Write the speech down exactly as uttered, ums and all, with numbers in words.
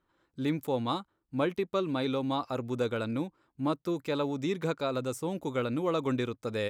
Lymphoma, multiple myeloma ಅರ್ಬುದಗಳನ್ನು ಮತ್ತು ಕೆಲವು ದೀರ್ಘಕಾಲದ ಸೋಂಕುಗಳನ್ನು ಒಳಗೊಂಡಿರುತ್ತದೆ.